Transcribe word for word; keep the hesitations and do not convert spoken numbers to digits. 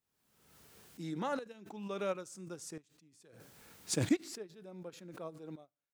iman eden kulları arasında seçtiyse, sen hiç secdeden başını kaldırma,